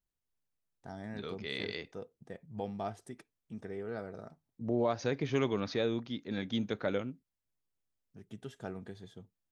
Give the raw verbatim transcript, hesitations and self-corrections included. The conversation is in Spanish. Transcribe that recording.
También el Lo que... concierto de Bombastic, increíble, la verdad. Buah, ¿sabés que yo lo conocí a Duki en el quinto escalón? ¿El quinto escalón qué es eso?